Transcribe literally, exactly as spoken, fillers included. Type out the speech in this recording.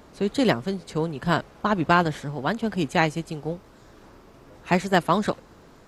所以这两分球你看八比八的时候，完全可以加一些进攻，还是在防守。